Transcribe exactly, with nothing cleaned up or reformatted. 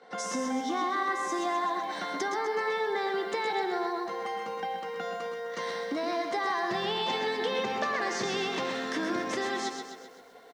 すやすやどんな夢見てるのねだり脱ぎっぱなし